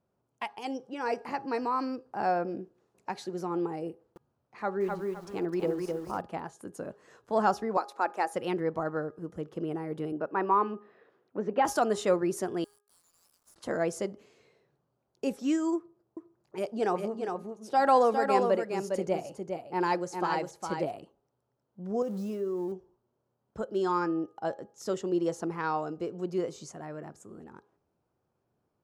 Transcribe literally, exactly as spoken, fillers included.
And, you know, I have, my mom um, actually was on my How Rude, How Rude Tannerito's podcast. It's a Full House Rewatch podcast that Andrea Barber, who played Kimmy, and I are doing. But my mom was a guest on the show recently. To her, I said, if you, you know, it, you know, start all over start again, all over but, again it but today, it was today, and I was and five, I was five today, would you put me on uh, social media somehow and be, would do that? She said, I would absolutely not.